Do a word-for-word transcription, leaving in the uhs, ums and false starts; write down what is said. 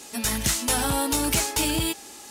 너무 깊이